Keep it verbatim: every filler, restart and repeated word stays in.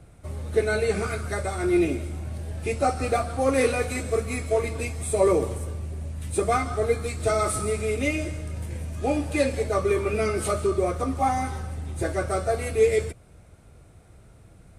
Kena lihat keadaan ini. Kita tidak boleh lagi pergi politik solo. Sebab politik cara sendiri ini mungkin kita boleh menang satu dua tempat. Saya kata tadi di